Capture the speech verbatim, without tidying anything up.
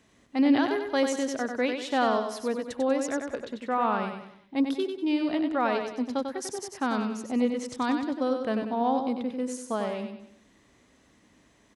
And in other places are great shelves where the toys are put to dry and keep new and bright until Christmas comes and it is time to load them all into his sleigh.